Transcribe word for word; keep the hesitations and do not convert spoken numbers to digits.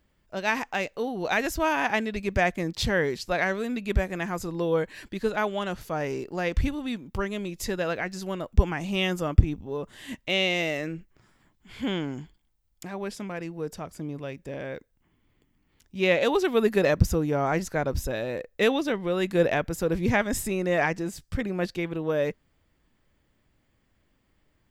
Like I, I, oh, I just why I need to get back in church. Like I really need to get back in the house of the Lord because I want to fight. Like people be bringing me to that. Like I just want to put my hands on people, and hmm, I wish somebody would talk to me like that. Yeah, it was a really good episode, y'all. I just got upset. It was a really good episode. If you haven't seen it, I just pretty much gave it away.